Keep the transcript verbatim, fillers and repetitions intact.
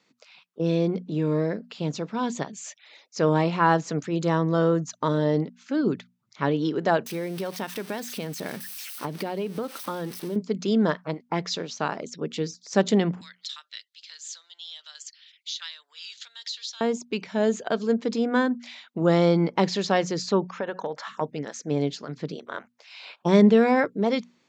in your cancer process. So I have some free downloads on food, how to eat without fear and guilt after breast cancer. I've got a book on lymphedema and exercise, which is such an important topic because so many of us shy away from exercise because of lymphedema when exercise is so critical to helping us manage lymphedema. And there are meditations